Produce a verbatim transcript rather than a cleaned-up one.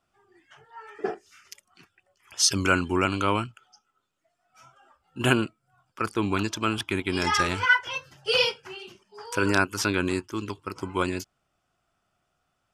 sembilan bulan kawan, dan pertumbuhannya cuma segini-gini aja ya. Ternyata Senggani itu untuk pertumbuhannya